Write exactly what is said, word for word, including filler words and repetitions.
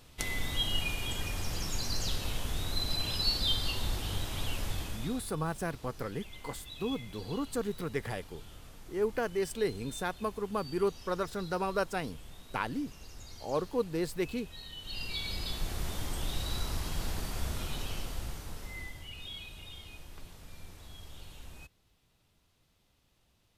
यो समाचार पत्रले कस्तो दोहोरो चरित्र देखाएको। एउटा देशले हिंसात्मक रूपमा विरोध प्रदर्शन दबाउँदा चाहिँ ताली, अर्को देशदेखि